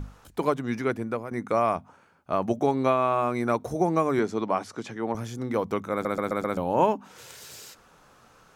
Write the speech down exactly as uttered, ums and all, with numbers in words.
습도가 좀 유지가 된다고 하니까 아, 목 건강이나 코 건강을 위해서도 마스크 착용을 하시는 게 어떨까라는